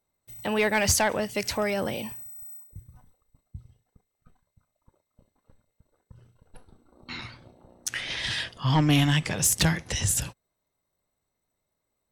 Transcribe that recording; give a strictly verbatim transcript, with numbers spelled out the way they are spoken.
And we are going to start with Victoria Lane. Oh man, I gotta start this.